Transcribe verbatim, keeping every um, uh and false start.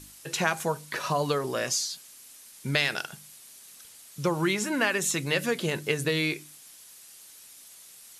tap for colorless mana. The reason that is significant is they